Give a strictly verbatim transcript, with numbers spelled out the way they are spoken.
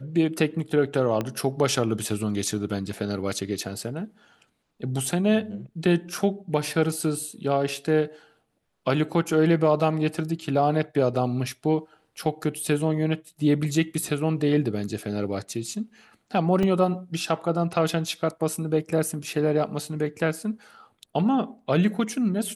Bir teknik direktör vardı. Çok başarılı bir sezon geçirdi bence Fenerbahçe geçen sene. E bu Hı sene hı. de çok başarısız. Ya işte Ali Koç öyle bir adam getirdi ki lanet bir adammış bu. Çok kötü sezon yönetti diyebilecek bir sezon değildi bence Fenerbahçe için. Ha, Mourinho'dan bir şapkadan tavşan çıkartmasını beklersin, bir şeyler yapmasını beklersin. Ama Ali Koç'un ne